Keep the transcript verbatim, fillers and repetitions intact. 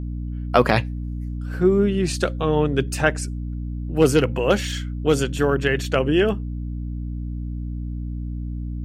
Okay. Who used to own the Tex? Was it a Bush? Was it George H W?